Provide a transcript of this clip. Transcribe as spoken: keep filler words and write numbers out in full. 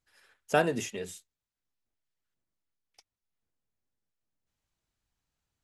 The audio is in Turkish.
Sen ne düşünüyorsun?